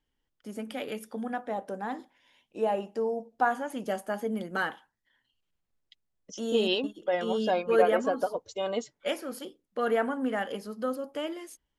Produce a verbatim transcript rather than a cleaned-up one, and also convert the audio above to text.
Dicen que es como una peatonal y ahí tú pasas y ya estás en el mar. Sí, Y, podemos y ahí mirar esas dos podríamos, opciones. eso sí, podríamos mirar esos dos hoteles